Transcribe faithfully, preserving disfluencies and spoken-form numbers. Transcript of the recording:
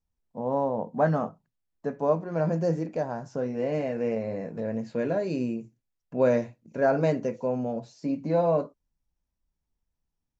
Oh, bueno, te puedo primeramente decir que ajá, soy de, de, de Venezuela y pues realmente como sitio